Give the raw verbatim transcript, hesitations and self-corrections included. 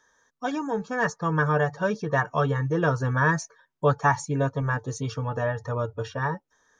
آیا ممکن است تا مهارت‌هایی که در آینده لازم است با تحصیلات مدرسه شما در ارتباط باشد؟